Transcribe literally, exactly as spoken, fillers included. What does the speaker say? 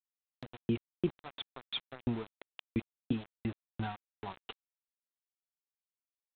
the C plus plus framework is now like.